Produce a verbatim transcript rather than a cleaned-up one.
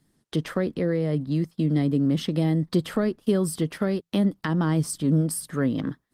Detroit Area Youth Uniting Michigan, Detroit Heals Detroit, and M I Students Dream.